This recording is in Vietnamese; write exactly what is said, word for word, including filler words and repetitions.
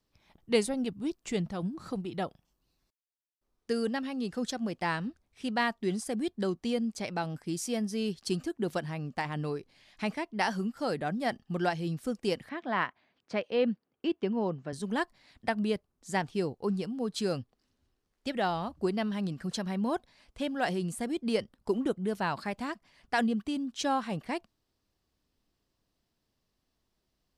để doanh nghiệp buýt truyền thống không bị động. Từ năm hai nghìn không trăm mười tám, khi ba tuyến xe buýt đầu tiên chạy bằng khí xê en giê chính thức được vận hành tại Hà Nội, hành khách đã hứng khởi đón nhận một loại hình phương tiện khác lạ, chạy êm, ít tiếng ồn và rung lắc, đặc biệt giảm thiểu ô nhiễm môi trường. Tiếp đó, cuối năm hai nghìn không trăm hai mươi mốt, thêm loại hình xe buýt điện cũng được đưa vào khai thác, tạo niềm tin cho hành khách.